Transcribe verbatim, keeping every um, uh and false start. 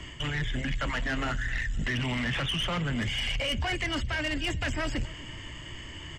En esta mañana de lunes, a sus órdenes. Eh, cuéntenos, padre, días pasados